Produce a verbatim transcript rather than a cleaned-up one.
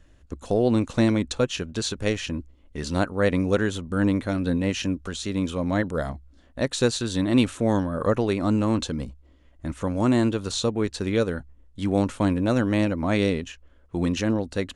The cold and clammy touch of dissipation is not writing letters of burning condemnation proceedings on my brow. Excesses in any form are utterly unknown to me, and from one end of the subway to the other, you won't find another man of my age who in general takes